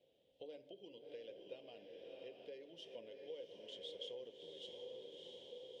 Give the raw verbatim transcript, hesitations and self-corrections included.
Olen puhunut teille tämän, ettei uskonne koetuksessa sortuisi.